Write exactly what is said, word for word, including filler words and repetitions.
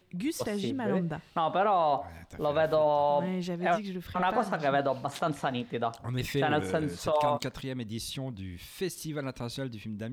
Gus reagì Malanda. No, però eh, lo vedo. Ouais, j'avais dit que je le ferais una pas, cosa che vedo abbastanza nitida. En effet, cioè, nel le, senso... cette quarante-quatrième édition du Festival international du film d'Amiens